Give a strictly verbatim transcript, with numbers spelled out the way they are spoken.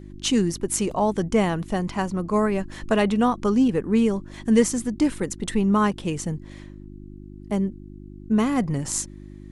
choose but see all the damned phantasmagoria, but I do not believe it real, and this is the difference between my case and... and madness.